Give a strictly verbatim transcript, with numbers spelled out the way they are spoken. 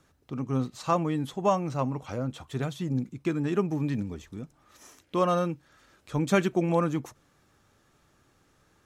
또는 그런 사무인 소방 사무를 과연 적절히 할 수 있겠느냐 이런 부분도 있는 것이고요. 또 하나는 경찰직 공무원은 지금